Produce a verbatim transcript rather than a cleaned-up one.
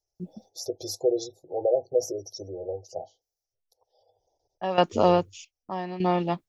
İşte psikolojik olarak nasıl etkiliyor renkler? Evet, Ee, evet. Aynen öyle.